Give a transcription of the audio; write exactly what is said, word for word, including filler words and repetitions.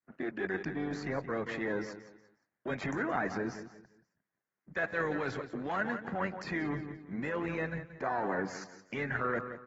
See how broke she is when she realizes that there was one point two million dollars in her